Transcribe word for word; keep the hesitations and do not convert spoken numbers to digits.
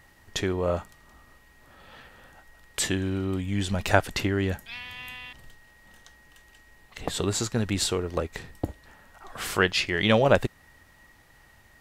to uh, to use my cafeteria. Okay, so this is going to be sort of like our fridge here. You know what? I think